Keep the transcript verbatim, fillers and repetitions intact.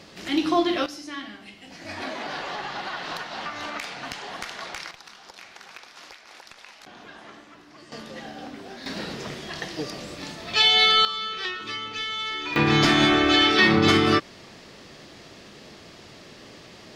And he called it Oh Susanna.